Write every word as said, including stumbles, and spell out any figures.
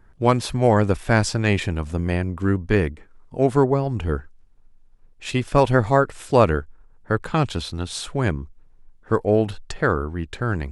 Once more the fascination of the man grew big, overwhelmed her. She felt her heart flutter, her consciousness swim, her old terror returning.